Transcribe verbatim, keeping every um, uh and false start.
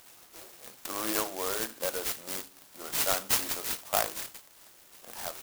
Through your word, let us meet your Son, Jesus Christ, and have